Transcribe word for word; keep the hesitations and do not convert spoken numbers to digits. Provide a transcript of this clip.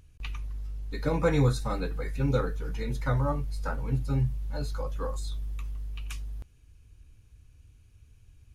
The company was founded by film director James Cameron, Stan Winston, and Scott Ross.